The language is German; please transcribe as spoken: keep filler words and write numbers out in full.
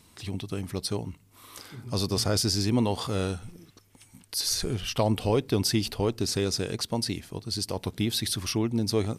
unter der Inflation. Also das heißt, es ist immer noch äh, Stand heute und Sicht heute sehr, sehr expansiv. Oder? Es ist attraktiv, sich zu verschulden in solcher